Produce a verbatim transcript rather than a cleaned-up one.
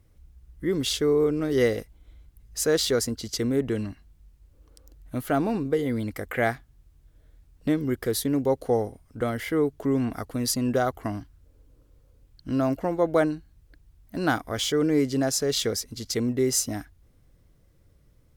Wiemhyew no yɛ Celsius nkyekyɛmu aduonu. Mframa mu bɛyɛ nwin kakra. Na mmirikasu no bɔkɔ dɔnhwerew kurom akwansin do akron. Nnɔnkron bɔbɔn na ɔhyew no egyina Celsius nkyekyɛmu aduosia.